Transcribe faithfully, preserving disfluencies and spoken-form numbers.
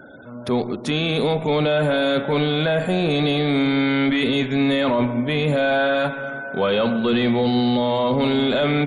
تؤتي أكلها كل حين بإذن ربها ويضرب الله الأمثال